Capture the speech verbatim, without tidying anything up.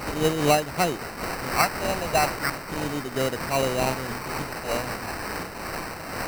really like height. Our family got an opportunity to go to Colorado and